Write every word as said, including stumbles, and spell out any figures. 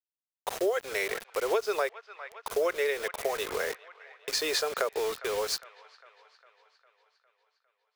coordinated, but it wasn't like coordinated in a corny way. You see some couples, you know, it's